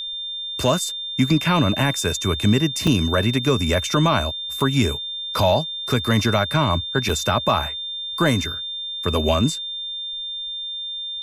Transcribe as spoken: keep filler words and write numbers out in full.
Plus, you can count on access to a committed team ready to go the extra mile for you. Call, click Grainger dot com, or just stop by. Grainger, for the ones